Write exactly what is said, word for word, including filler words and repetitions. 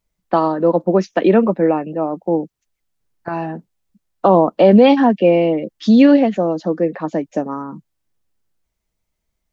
나 너가 보고 싶다 이런 거 별로 안 좋아하고 아, 어, 애매하게 비유해서 적은 가사 있잖아.